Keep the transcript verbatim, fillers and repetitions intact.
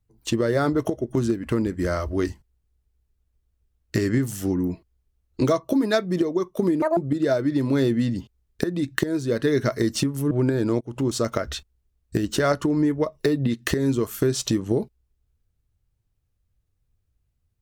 kibayambeko okukuza ebitone byabwe. Ebivvulu. Nga kkumi na bbiri ogw'ekkumi bbiri abiri mu ebiri, Eddie Kenzo yategeka ekivvulu bunene n'okutuusa kati ekyatuumibwa Eddie Kenzo Festival